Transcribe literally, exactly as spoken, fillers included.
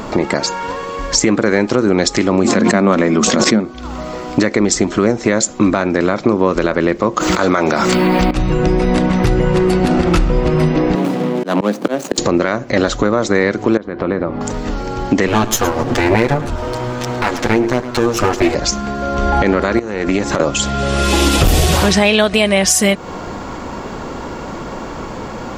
técnicas, siempre dentro de un estilo muy cercano a la ilustración, ya que mis influencias van del Art Nouveau de la Belle Époque al manga. La muestra se expondrá en las Cuevas de Hércules de Toledo, del ocho de enero al treinta todos los días, en horario de diez a dos. Pues ahí lo tienes. Eh.